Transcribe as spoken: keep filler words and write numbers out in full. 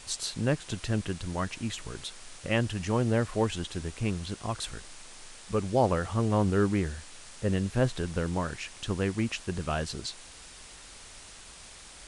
next attempted to march eastwards, and to join their forces to the king's at Oxford. But Waller hung on their rear, and infested their march till they reached the Devizes.